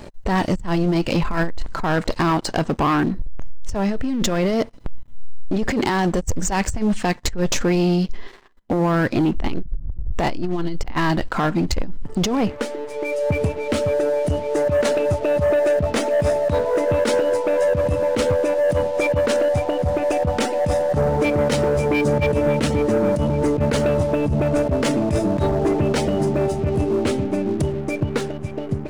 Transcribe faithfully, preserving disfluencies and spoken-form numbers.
That is how you make a heart carved out of a barn. So I hope you enjoyed it. You can add this exact same effect to a tree or anything that you wanted to add carving to. Enjoy!